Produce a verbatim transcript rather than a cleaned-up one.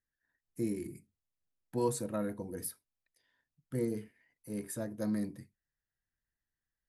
eh, puedo cerrar el Congreso. Pe- Exactamente.